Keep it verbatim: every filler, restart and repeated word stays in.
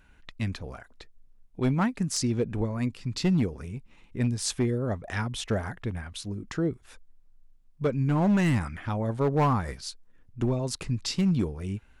intellect. We might conceive it dwelling continually in the sphere of abstract and absolute truth. But no man, however wise, dwells continually